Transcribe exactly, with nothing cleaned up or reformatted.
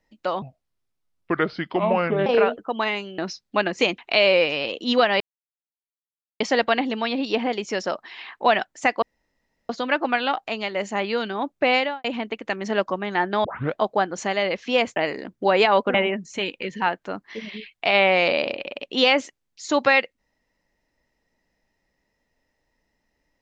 to- Pero así como Ok. en... ro- como en, los- bueno, sí. Eh, y bueno, eso le pones limón y es delicioso. Bueno, se acostumbra a comerlo en el desayuno, pero hay gente que también se lo come en la noche o cuando sale de fiesta, el guayabo, creo que le dicen. Sí, exacto. Eh, y es súper